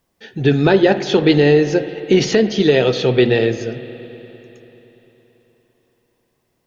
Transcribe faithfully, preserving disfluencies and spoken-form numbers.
de Maillac-sur-Bénèze et Saint-Hilaire-sur-Bénèze.